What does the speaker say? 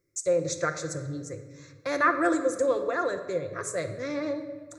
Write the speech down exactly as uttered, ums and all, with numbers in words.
stay in the structures of music. And I really was doing well in theory. I said, man,